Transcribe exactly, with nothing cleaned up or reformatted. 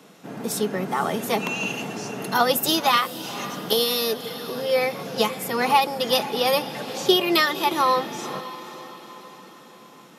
It's cheaper that way. So always do that. And we're, yeah, so we're heading to get the other heater now and head home.